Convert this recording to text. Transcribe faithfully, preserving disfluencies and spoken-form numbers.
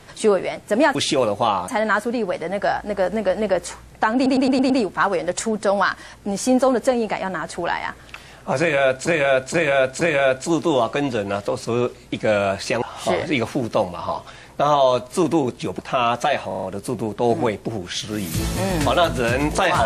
徐委员怎么样不秀的话，才能拿出立委的那个、那个、那个、那个当立立立立立法委员的初衷啊？你心中的正义感要拿出来啊！啊，这个、这个、这个、这个制度啊，跟人呢都是一个相，是一个互动嘛，哈。然后制度有它再好的制度都会不合时宜。嗯，好，那人再好。